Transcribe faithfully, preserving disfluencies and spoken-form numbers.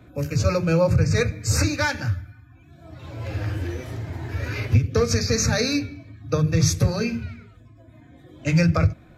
porque solo me va a ofrecer si gana. Entonces es ahí donde estoy en el partido.